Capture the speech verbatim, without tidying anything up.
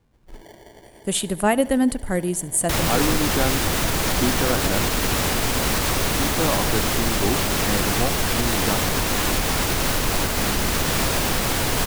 So she divided them into parties and set them up. 아유니장 Peter and Peter of the steamboat and walked in the garden.